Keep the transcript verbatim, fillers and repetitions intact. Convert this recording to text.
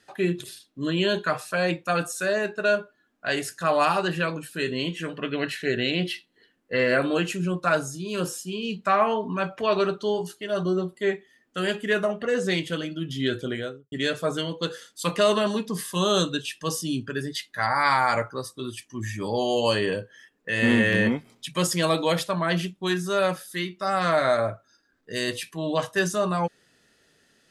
porque manhã, café e tal, etcétera. A escalada já é algo diferente, já é um programa diferente. É, à noite um jantarzinho assim e tal. Mas, pô, agora eu tô, fiquei na dúvida porque também eu queria dar um presente além do dia, tá ligado? Eu queria fazer uma coisa. Só que ela não é muito fã de, tipo assim, presente caro, aquelas coisas tipo joia. É, uhum. Tipo assim, ela gosta mais de coisa feita, é, tipo, artesanal.